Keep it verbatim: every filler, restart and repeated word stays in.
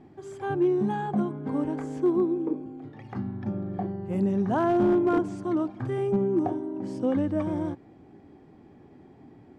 A mi lado, corazón, en el alma solo tengo soledad.